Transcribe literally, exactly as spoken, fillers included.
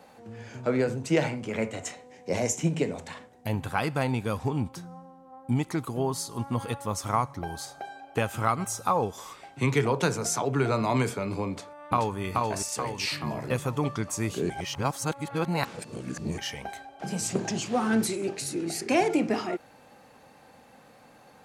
Habe ich aus dem Tierheim gerettet. Er heißt Hinkelotter. Ein dreibeiniger Hund. Mittelgroß und noch etwas ratlos. Der Franz auch. Hinkelotter ist ein saublöder Name für einen Hund. Auweh, auweh, auweh. Er verdunkelt sich. Geschlafen Geschenk. Das ist wirklich wahnsinnig süß, gell, die Behaltung?